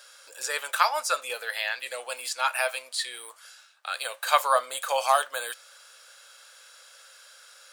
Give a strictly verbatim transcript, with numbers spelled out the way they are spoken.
Zaven Collins, on the other hand, you know, when he's not having to, uh, you know, cover a Mecole Hardman or